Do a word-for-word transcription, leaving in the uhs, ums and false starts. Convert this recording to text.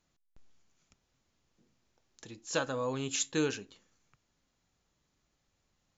тридцатого уничтожить